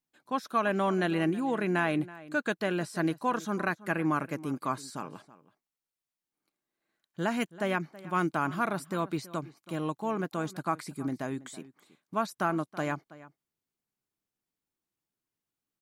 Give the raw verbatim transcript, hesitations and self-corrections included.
koska olen onnellinen juuri näin kökötellessäni Korson räkkärimarketin kassalla. Lähettäjä Vantaan harrasteopisto kello kolmetoista kaksikymmentäyksi. Vastaanottaja